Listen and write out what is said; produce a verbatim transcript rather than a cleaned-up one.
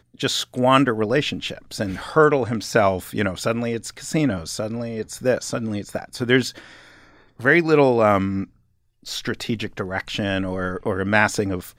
just squander relationships and hurdle himself. You know, suddenly it's casinos, suddenly it's this, suddenly it's that. So there's very little um, strategic direction or, or amassing of